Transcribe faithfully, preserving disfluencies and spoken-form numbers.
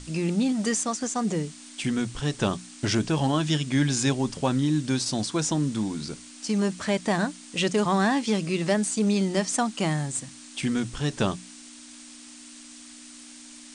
mille deux cent soixante-deux. Tu me prêtes un, je te rends un virgule zéro trois mille deux cent soixante-douze. Tu me prêtes un, je te rends un virgule vingt-six mille neuf cent quinze. Tu me prêtes un,